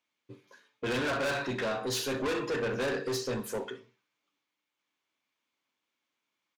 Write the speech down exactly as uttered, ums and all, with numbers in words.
Pero en la práctica es frecuente perder este enfoque.